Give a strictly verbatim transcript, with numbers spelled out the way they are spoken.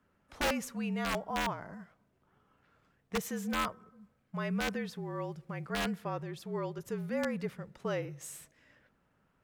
place we now are. This is not my mother's world, my grandfather's world. It's a very different place.